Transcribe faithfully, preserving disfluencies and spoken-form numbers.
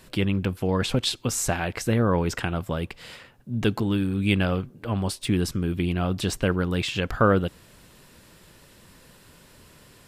getting divorced, which was sad because they were always kind of like the glue, you know, almost to this movie, you know, just their relationship, her, the